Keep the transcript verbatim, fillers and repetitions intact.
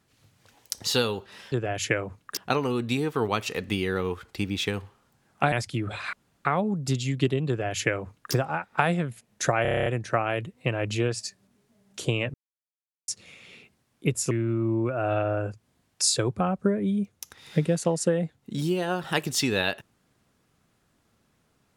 So to that show. I don't know. Do you ever watch the Arrow T V show? I ask you, how did you get into that show? Because I, I have tried and tried, and I just can't. It's a uh, soap opera-y, I guess I'll say. Yeah, I can see that.